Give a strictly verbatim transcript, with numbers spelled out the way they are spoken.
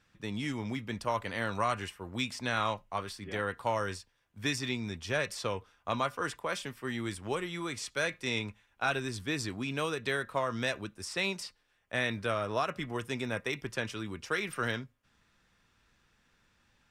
than you, and we've been talking Aaron Rodgers for weeks now. Obviously, yeah. Derek Carr is visiting the Jets. So uh, my first question for you is, what are you expecting out of this visit? We know that Derek Carr met with the Saints, and uh, a lot of people were thinking that they potentially would trade for him.